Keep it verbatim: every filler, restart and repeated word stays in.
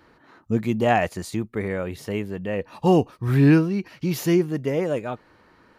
Look at that, it's a superhero, he saved the day. Oh, really? He saved the day? Like, I'll